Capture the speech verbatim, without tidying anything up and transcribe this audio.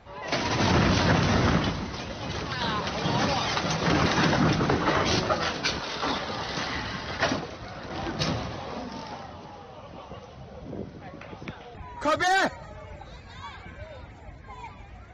靠边！